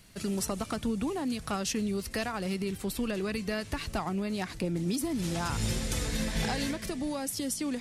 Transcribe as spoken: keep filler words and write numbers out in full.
المصادقة دون نقاش يذكر على هذه الفصول الواردة تحت عنوان أحكام الميزانية. المكتب السياسي